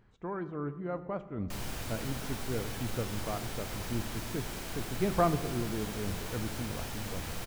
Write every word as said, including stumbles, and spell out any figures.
stories, or if you have questions, uh, eight six zero, two seven five, seven two six six. We can't promise that we will be able to answer every single question.